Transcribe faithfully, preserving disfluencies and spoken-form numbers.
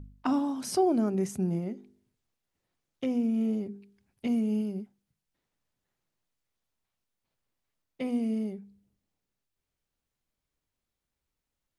ああ、そうなんですね。ええええええ